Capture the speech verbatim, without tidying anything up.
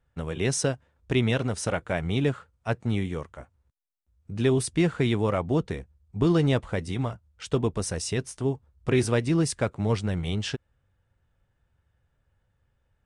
леса примерно в сорока милях от Нью-Йорка. Для успеха его работы было необходимо, чтобы по соседству производилось как можно меньше